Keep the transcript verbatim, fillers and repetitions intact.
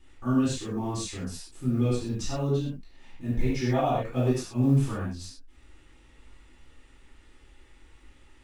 earnest remonstrance from the most intelligent and patriotic of its own friends.